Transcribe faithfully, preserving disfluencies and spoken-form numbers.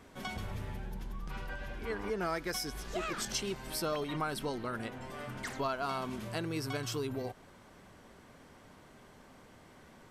You, you know, I guess it's it's cheap, so you might as well learn it. But um, enemies eventually will